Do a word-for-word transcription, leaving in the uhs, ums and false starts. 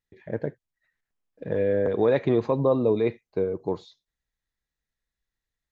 في حياتك، آه، ولكن يفضل لو لقيت آه، كورس.